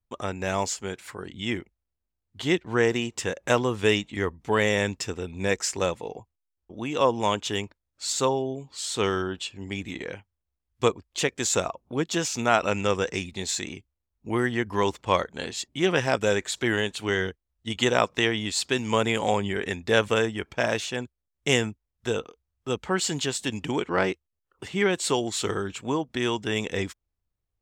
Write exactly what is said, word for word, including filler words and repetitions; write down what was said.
announcement for you. Get ready to elevate your brand to the next level. We are launching Soul Surge Media. But check this out. We're just not another agency. We're your growth partners. You ever have that experience where you get out there, you spend money on your endeavor, your passion, and the the person just didn't do it right? Here at Soul Surge, we're building a